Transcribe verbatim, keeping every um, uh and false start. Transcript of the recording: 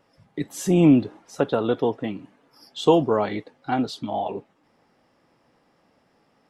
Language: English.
It seemed such a little thing, so bright and small.